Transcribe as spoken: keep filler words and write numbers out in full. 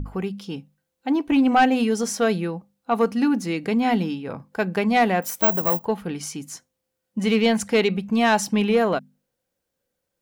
у реки. Они принимали ее за свою, а вот люди гоняли ее, как гоняли от стада волков и лисиц. Деревенская ребятня осмелела.